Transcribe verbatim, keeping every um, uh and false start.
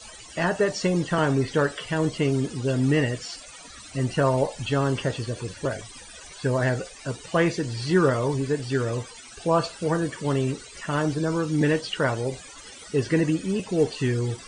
At that same time, we start counting the minutes until John catches up with Fred. So I have a place at zero, he's at zero, plus four hundred twenty times the number of minutes traveled is going to be equal to